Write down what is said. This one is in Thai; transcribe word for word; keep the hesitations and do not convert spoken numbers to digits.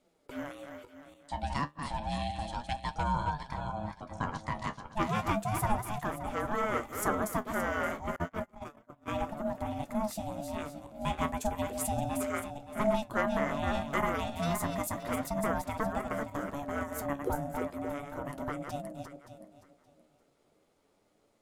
ใช่ไหมครับอ่ายังไงเราเสร็จแล้วก็ต้องฟังรับกันครับอยากให้อาจารย์ช่วยสรุปให้ก่อนนะคะว่าสองสภานะคะนายกรัฐมนตรีและเครื่องเชียร์เนี่ยในการประชุมในพิเศษนะคะมันมีความหมายอะไรที่สำคัญสำคัญซึ่งเราจะต้องติดตามต่อไปว่าสำหรับผลการทำงานของรัฐบาลไทย